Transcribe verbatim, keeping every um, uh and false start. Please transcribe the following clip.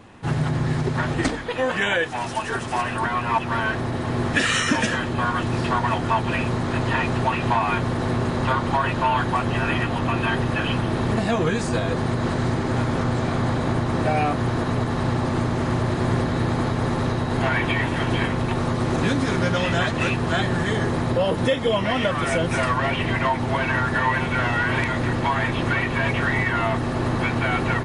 We're good. You're spotting the roundhouse rack. Service and terminal company at tank twenty-five. Third party caller requesting an ambulance on their conditions. What the hell is that? Uh. Alright, June fifteen. You could have been on that, but now you're here. Well, it did go on one left descent. Uh, rescue, don't go in there, go into uh, any confined space entry. Uh, that's out there.